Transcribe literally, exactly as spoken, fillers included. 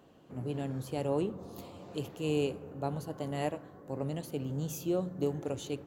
nos vino a anunciar hoy es que vamos a tener por lo menos el inicio de un proyecto